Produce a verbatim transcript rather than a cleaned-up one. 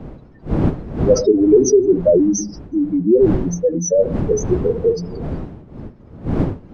Las turbulencias del país impidieron cristalizar este propósito.